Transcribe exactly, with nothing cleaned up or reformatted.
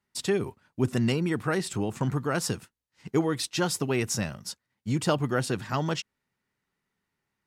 too, with the Name Your Price tool from Progressive. It works just the way it sounds. You tell Progressive how much